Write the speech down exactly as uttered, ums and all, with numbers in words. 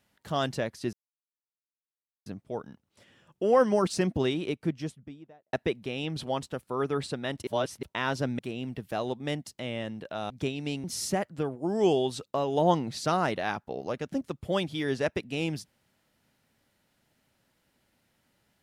context is important. Or more simply, it could just be that Epic Games wants to further cement us as a game development and uh, gaming, set the rules alongside Apple. Like, I think the point here is Epic Games